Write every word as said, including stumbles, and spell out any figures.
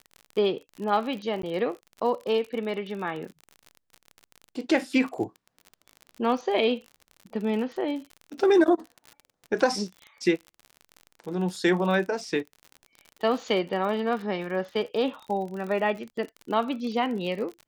T, nove de janeiro ou E, primeiro de maio? O que, que é fico? Não sei. Também não sei. Eu também não. Letra C. Quando eu não sei, eu vou na letra C. Então, C, dezenove de novembro. Você errou. Na verdade, nove de janeiro